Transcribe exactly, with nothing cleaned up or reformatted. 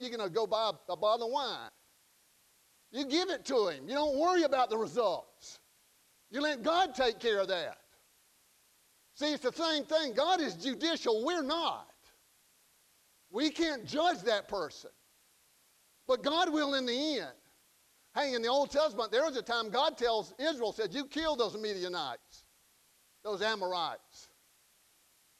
you're going to go buy a, a bottle of wine. You give it to him. You don't worry about the results. You let God take care of that. See, it's the same thing. God is judicial. We're not. We can't judge that person. But God will in the end. Hey, in the Old Testament, there was a time God tells Israel, said, you kill those Midianites, those Amorites.